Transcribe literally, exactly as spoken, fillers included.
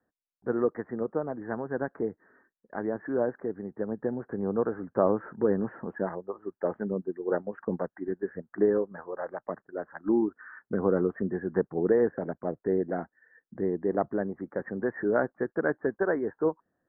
Pero lo que sí nosotros analizamos era que había ciudades que definitivamente hemos tenido unos resultados buenos, o sea, unos resultados en donde logramos combatir el desempleo, mejorar la parte de la salud, mejorar los índices de pobreza, la parte de la de, de la planificación de ciudad, etcétera, etcétera, y esto